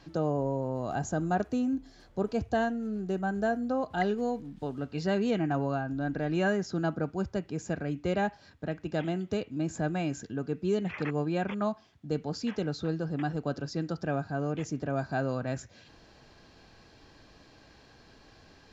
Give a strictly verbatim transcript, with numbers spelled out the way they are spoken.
a San Martín porque están demandando algo por lo que ya vienen abogando. En realidad es una propuesta que se reitera prácticamente mes a mes. Lo que piden es que el gobierno deposite los sueldos de más de cuatrocientos trabajadores y trabajadoras.